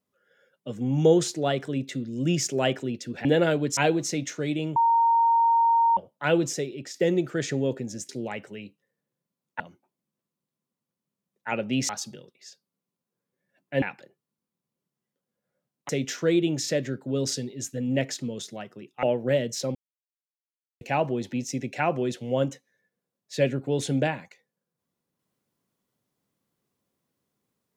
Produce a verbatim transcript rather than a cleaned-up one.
of most likely to least likely to happen. And then I would I would say trading. I would say extending Christian Wilkins is likely um, out of these possibilities. And happen. I'd say trading Cedric Wilson is the next most likely. I read some the Cowboys beat. See, the Cowboys want Cedric Wilson back.